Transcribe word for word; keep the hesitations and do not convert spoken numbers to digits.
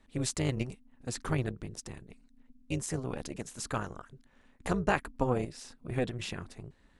He was standing as Crane had been standing, in silhouette against the skyline. "Come back, boys!" we heard him shouting.